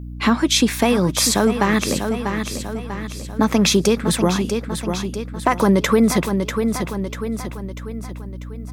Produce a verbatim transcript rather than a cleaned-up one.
How had she failed so badly? Nothing she did was right. Back when the twins had when the twins had when the twins had when the twins had when the twins